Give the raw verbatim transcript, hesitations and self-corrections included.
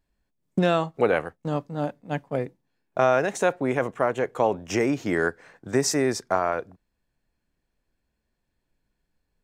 No. Whatever. Nope, not, not quite. Uh, next up, we have a project called J here. This is... Uh,